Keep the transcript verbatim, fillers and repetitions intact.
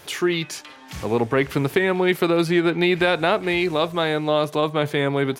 treat, a little break from the family for those of you that need that. Not me. Love my in-laws, love my family, but